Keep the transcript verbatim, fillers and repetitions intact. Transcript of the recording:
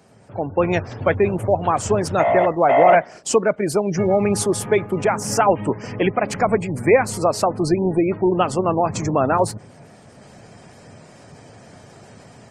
Acompanha, vai ter informações na tela do agora sobre a prisão de um homem suspeito de assalto. Ele praticava diversos assaltos em um veículo na zona norte de Manaus.